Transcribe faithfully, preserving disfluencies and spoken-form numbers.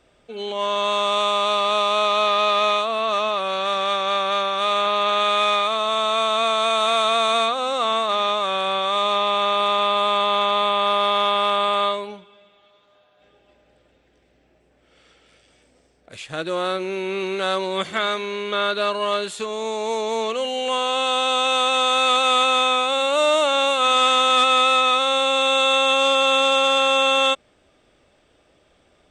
الله أشهد أن محمدًا رسول الله